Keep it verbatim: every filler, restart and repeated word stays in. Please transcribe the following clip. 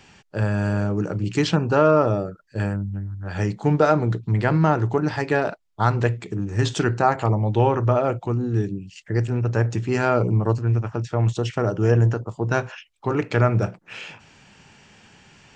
آه والابليكيشن ده آه هيكون بقى مج- مجمع لكل حاجة عندك، الهيستوري بتاعك على مدار بقى كل الحاجات اللي انت تعبت فيها، المرات اللي انت دخلت فيها مستشفى، الادوية اللي انت بتاخدها، كل الكلام ده.